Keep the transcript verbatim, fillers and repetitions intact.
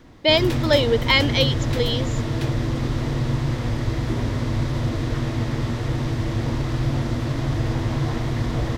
Bin blue with M eight, please.